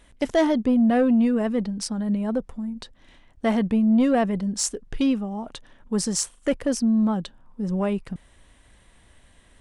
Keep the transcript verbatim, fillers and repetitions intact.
If there had been no new evidence on any other point, there had been new evidence that Pivart was as thick as mud with Wakem.